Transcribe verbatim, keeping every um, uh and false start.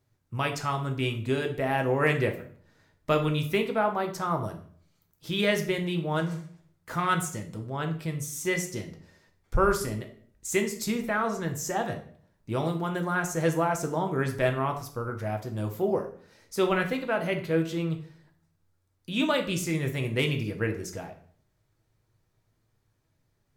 Mike Tomlin being good, bad, or indifferent. But when you think about Mike Tomlin, he has been the one constant, the one consistent person since two thousand seven. The only one that lasts, has lasted longer is Ben Roethlisberger, drafted in oh four. So when I think about head coaching, you might be sitting there thinking they need to get rid of this guy.